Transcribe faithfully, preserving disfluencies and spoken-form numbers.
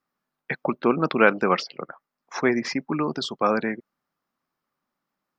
Escultor natural de Barcelona, fue discípulo de su padre.